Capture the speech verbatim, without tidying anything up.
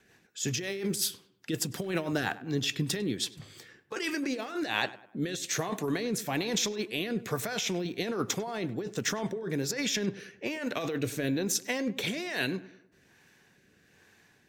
So James gets a point on that, and then she continues. But even beyond that, Miz Trump remains financially and professionally intertwined with the Trump Organization and other defendants and can